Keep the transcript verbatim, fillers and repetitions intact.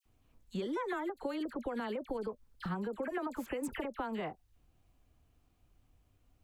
எல்லா நாளும் கோயிலுக்கு போனாலே போதும், அங்க கூட நமக்கு ஃப்ரெண்ட்ஸ் கிடைப்பாங்க.